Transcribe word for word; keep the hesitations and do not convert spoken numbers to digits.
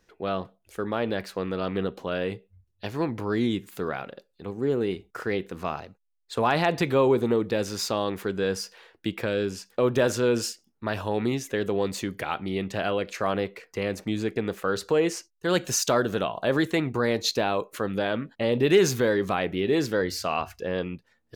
Well, for my next one that I'm going to play, everyone breathe throughout it. It'll really create the vibe. So I had to go with an ODESZA song for this because ODESZA's my homies. They're the ones who got me into electronic dance music in the first place. They're like the start of it all. Everything branched out from them, and it is very vibey. It is very soft, and